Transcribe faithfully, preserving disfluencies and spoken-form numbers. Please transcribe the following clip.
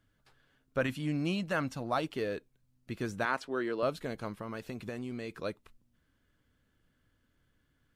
But if you need them to like it because that's where your love's going to come from, I think then you make like